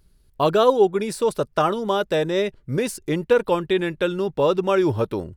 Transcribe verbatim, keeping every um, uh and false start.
અગાઉ ઓગણીસસો સત્તાણુંમાં તેને મિસ ઇન્ટરકોન્ટિનેન્ટલનું પદ મળ્યું હતું.